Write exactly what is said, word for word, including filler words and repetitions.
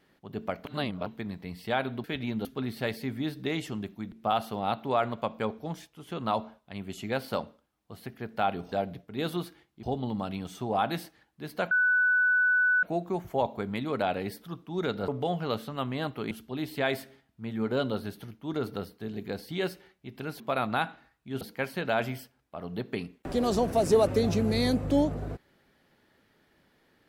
O Departamento Penitenciário do ferindo, os policiais civis deixam de cuidar, passam a atuar no papel constitucional a investigação. O secretário de Presos, Rômulo Marinho Soares, destacou que o foco é melhorar a estrutura do bom relacionamento entre os policiais, melhorando as estruturas das delegacias e Transparaná e as carceragens para o DEPEN. Aqui nós vamos fazer o atendimento